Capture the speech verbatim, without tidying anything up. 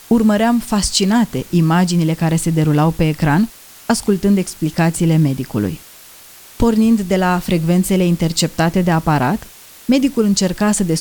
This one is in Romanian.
urmăream fascinate imaginile care se derulau pe ecran, ascultând explicațiile medicului. Pornind de la frecvențele interceptate de aparat, medicul încerca să